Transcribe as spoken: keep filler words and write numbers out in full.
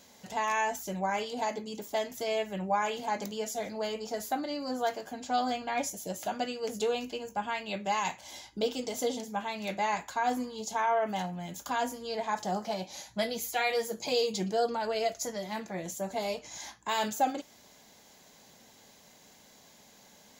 past and why you had to be defensive and why you had to be a certain way, because somebody was like a controlling narcissist. Somebody was doing things behind your back, making decisions behind your back, causing you tower moments, causing you to have to, okay, let me start as a page and build my way up to the Empress, okay? Um, somebody